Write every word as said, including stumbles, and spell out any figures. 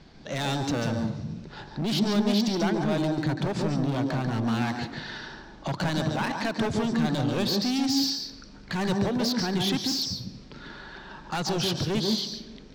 Ernte. Nicht nur nicht die langweiligen Kartoffeln, die ja keiner mag, auch keine Bratkartoffeln, keine Röstis, keine Pommes, keine Chips. Also sprich,